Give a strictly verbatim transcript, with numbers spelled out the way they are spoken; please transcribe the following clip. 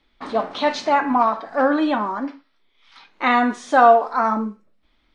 You'll catch that moth early on. And so um,